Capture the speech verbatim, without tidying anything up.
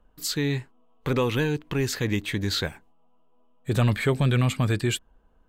продолжают происходить чудеса. Ήταν ο πιο κοντινός μαθητής